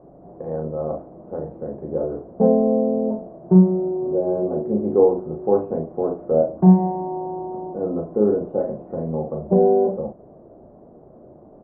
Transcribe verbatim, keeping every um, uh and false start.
and uh, second string together. Then my pinky goes to the fourth string, fourth fret, and the third and second string open. So